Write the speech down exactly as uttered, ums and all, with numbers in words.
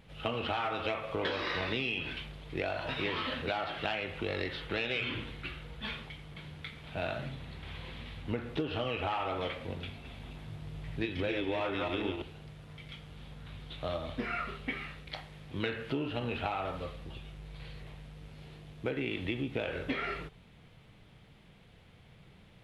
Samsara Chakravartmani. Yeah, yes, last night we are explaining uh, Mrityu Samsara Vartmani. This very word is used. Uh, Mrityu Samsara Vartmani. Very difficult.